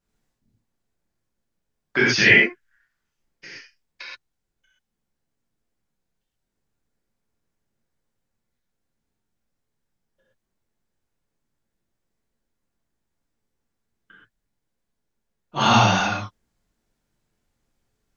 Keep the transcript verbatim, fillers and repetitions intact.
그치? 아,